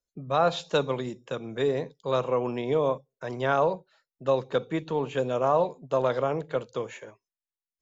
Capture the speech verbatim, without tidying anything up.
Va establir també la reunió anyal del capítol general de la Gran Cartoixa.